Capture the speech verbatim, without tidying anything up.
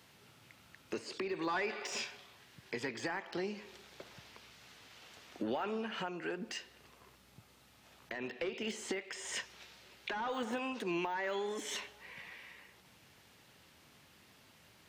The speed of light is exactly one hundred eighty-six thousand miles